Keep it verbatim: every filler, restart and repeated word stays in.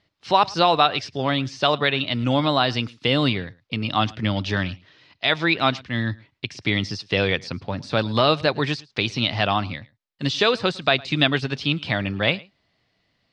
Flops is all about exploring, celebrating, and normalizing failure in the entrepreneurial journey. Every entrepreneur experiences failure at some point, so I love that we're just facing it head on here. And the show is hosted by two members of the team, Karen and Ray.